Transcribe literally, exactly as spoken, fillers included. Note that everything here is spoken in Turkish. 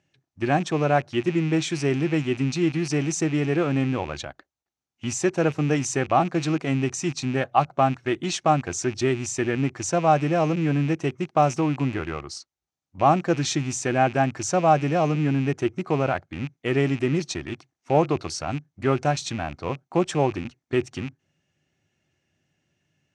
Direnç olarak yedi bin beş yüz elli ve yedi bin yedi yüz elli seviyeleri önemli olacak. Hisse tarafında ise bankacılık endeksi içinde Akbank ve İş Bankası C hisselerini kısa vadeli alım yönünde teknik bazda uygun görüyoruz. Banka dışı hisselerden kısa vadeli alım yönünde teknik olarak BİM, Ereğli Demir Çelik, Ford Otosan, Göltaş Çimento, Koç Holding, Petkim,